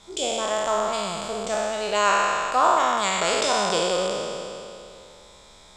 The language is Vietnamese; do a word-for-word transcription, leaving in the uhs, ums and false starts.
Giải Marathon hai không hai ba có năm nghìn bảy trăm chạy lượng.